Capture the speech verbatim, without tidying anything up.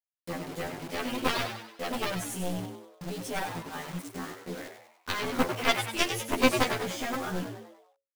w w m c retail alliance dot org. I hope you had a good discussion of the show on